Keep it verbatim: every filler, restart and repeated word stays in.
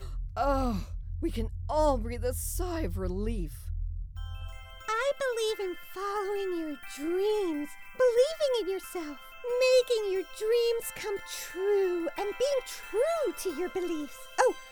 Oh, we can all breathe a sigh of relief. I believe in following your dreams, believing in yourself, making your dreams come true, and being true to your beliefs. Oh,